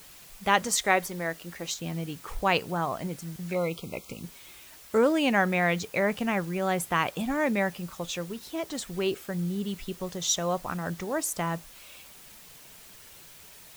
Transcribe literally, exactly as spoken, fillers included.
That describes American Christianity quite well, and it's very convicting. Early in our marriage, Eric and I realized that in our American culture, we can't just wait for needy people to show up on our doorstep.